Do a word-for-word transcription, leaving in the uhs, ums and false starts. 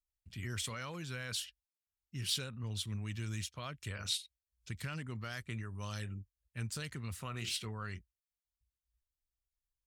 to hear. So I always ask you Sentinels when we do these podcasts to kind of go back in your mind and think of a funny story